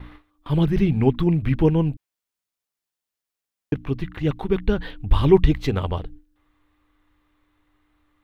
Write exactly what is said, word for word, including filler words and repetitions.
আমাদের এই নতুন বিপণন প্রতিক্রিয়া খুব একটা ভালো ঠেকছে না আমার।